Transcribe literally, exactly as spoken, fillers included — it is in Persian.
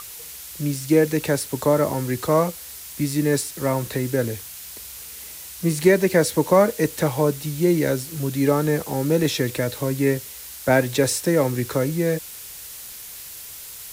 میزگرد کسب و کار آمریکا، بیزینس راوند تیبل. میزگرد کسب و کار اتحادیه‌ای از مدیران عامل شرکت‌های برجسته آمریکایی